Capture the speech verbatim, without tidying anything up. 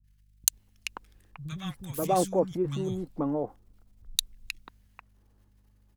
Babang kopi suni kpang oh.